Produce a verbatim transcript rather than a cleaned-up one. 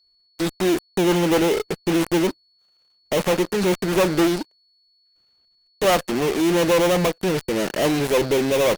İlk sezonunu böyle full izledim. Yani fark ettim ki güzel değil. Şey yaptım, yine de oradan baktım işte, en güzel bölümlere bak.